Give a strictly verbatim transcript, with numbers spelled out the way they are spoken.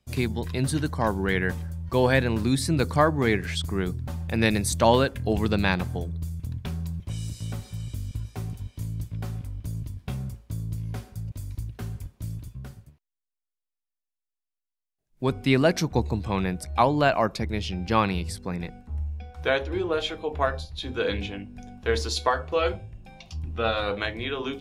cable into the carburetor, go ahead and loosen the carburetor screw and then install it over the manifold. With the electrical components, I'll let our technician Johnny explain it. There are three electrical parts to the engine. There's the spark plug, the magneto loop